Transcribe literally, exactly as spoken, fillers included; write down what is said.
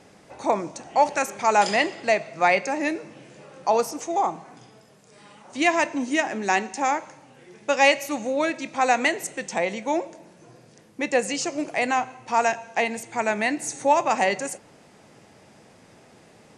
kommt. Auch das Parlament bleibt weiterhin außen vor. Wir hatten hier im Landtag bereits sowohl die Parlamentsbeteiligung mit der Sicherung einer, eines Parlamentsvorbehaltes